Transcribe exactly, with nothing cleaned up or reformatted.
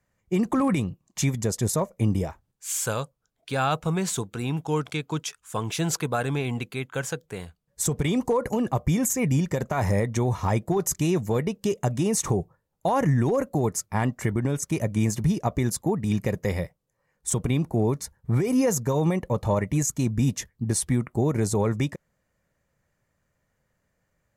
Including chief justice of India. Sir, क्या आप हमें सुप्रीम कोर्ट के कुछ फंक्शंस के बारे में इंडिकेट कर सकते हैं? सुप्रीम कोर्ट उन अपील से डील करता है जो हाई कोर्ट्स के वर्डिक्ट के अगेंस्ट हो और लोअर कोर्ट्स एंड ट्रिब्यूनल्स के अगेंस्ट भी अपील्स को डील करते हैं। Supreme courts various government authorities के बीच डिस्प्यूट को रिजॉल्व भी